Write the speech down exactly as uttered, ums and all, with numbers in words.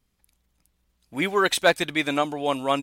We were expected to be the number one run